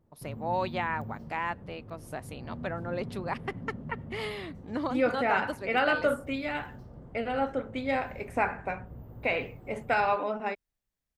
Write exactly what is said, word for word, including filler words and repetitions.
o cebolla, aguacate, cosas así, ¿no? Pero no lechuga. no, y o no sea, era la tortilla, era la tortilla exacta. Ok, estábamos ahí.